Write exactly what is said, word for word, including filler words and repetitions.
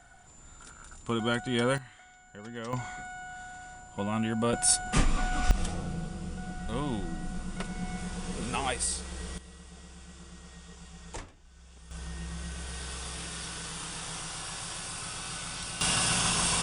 Put it back together. Here we go. Hold on to your butts. Oh, nice.